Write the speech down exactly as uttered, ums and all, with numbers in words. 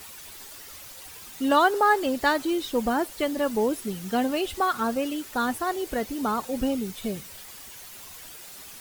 લૉનમાં નેતાજી સુભાષચંદ્ર બોઝની ગણવેશમાં આવેલી કાંસાની પ્રતિમા ઊભેલી છે.